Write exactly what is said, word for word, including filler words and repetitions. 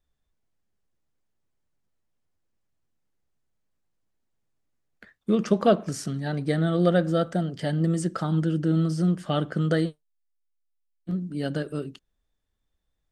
Yo, çok haklısın. Yani genel olarak zaten kendimizi kandırdığımızın farkındayım ya da